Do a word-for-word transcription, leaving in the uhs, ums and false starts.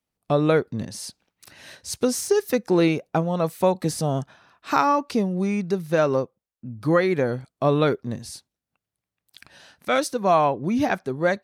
alertness. Specifically, I want to focus on how can we develop greater alertness. First of all, we have to rec-